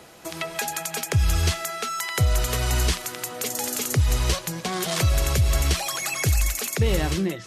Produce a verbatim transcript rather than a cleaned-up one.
Bé, Ernest,